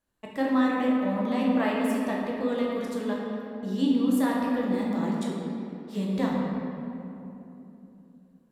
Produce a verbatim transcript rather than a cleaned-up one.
ഹാക്കർമാരുടെ online privacy തട്ടിപ്പുകളെക്കുറിച്ചുള്ള ഈ news article ഞാൻ വായിച്ചു. എൻ്റെ